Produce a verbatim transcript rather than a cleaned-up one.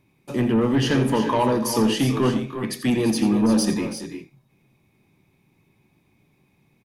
into revision for college so she could experience university.